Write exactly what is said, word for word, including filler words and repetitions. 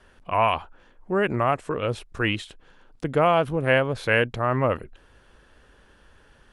Ah, were it not for us priests, the gods would have a sad time of it.